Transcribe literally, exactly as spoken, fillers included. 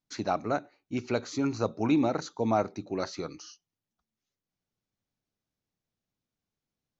oxidable i flexions de polímers com a articulacions.